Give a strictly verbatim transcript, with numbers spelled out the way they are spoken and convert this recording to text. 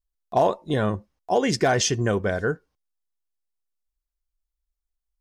All, you know, all these guys should know better.